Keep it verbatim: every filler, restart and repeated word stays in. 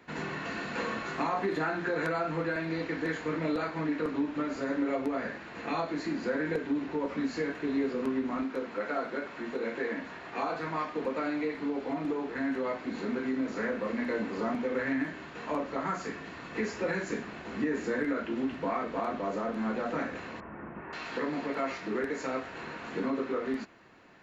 आप ये जानकर हैरान हो जाएंगे कि देश भर में लाखों लीटर दूध में जहर मिला हुआ है। आप इसी जहरीले दूध को अपनी सेहत के लिए जरूरी मानकर घटाघट पीते रहते हैं। आज हम आपको बताएंगे कि वो कौन लोग हैं जो आपकी जिंदगी में जहर भरने का इंतजाम कर रहे हैं और कहां से, किस तरह से ये जहरीला दूध बार बार बाजार में आ जाता है। ब्रह्म प्रकाश दुबे के साथ विनोद।